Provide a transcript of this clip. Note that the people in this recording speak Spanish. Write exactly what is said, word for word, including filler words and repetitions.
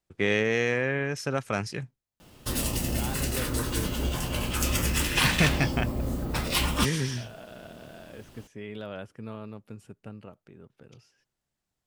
¿Qué será Francia? Ah, no es cierto, sí, sí. Ah, es que sí, la verdad es que no, no pensé tan rápido, pero sí.